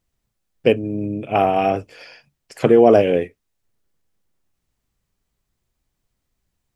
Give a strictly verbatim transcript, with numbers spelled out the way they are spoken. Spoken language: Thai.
เป็นอ่าเขาเรียกว่าอะไรเอ่ย